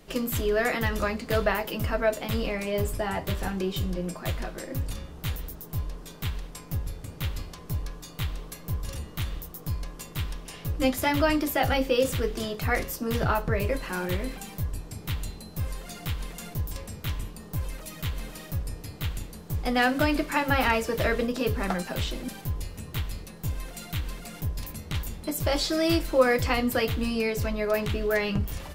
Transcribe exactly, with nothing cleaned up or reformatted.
concealer, and I'm going to go back and cover up any areas that the foundation didn't quite cover. Next, I'm going to set my face with the Tarte Smooth Operator Powder. And now I'm going to prime my eyes with Urban Decay Primer Potion. Especially for times like New Year's when you're going to be wearing